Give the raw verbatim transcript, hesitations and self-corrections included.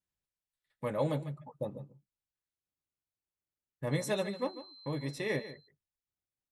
Bueno, aún me cuesta bastante. ¿También está la misma? Uy, qué chévere.